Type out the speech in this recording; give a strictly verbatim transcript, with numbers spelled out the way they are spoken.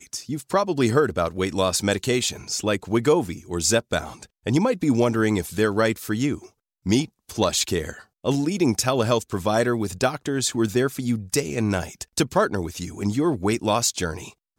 You've probably heard about weight loss medications like Wegovy or Zepbound, and you might be wondering if they're right for you. Meet PlushCare, a leading telehealth provider with doctors who are there for you day and night to partner with you in your weight loss journey.